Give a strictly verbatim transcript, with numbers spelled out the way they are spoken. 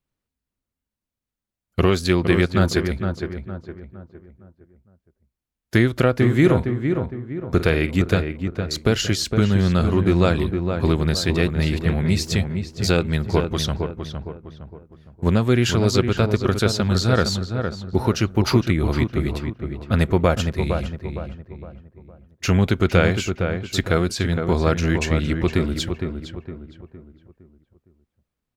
Розділ дев'ятнадцятий. «Ти втратив віру?» – питає Гіта, спершись спиною на груди Лалі, коли вони сидять на їхньому місці за адмінкорпусом. Вона вирішила запитати про це саме зараз, бо хоче почути його відповідь, а не побачити її. «Чому ти питаєш?» – цікавиться він, погладжуючи її потилицю.